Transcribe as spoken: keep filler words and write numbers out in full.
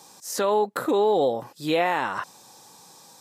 So cool. Yeah.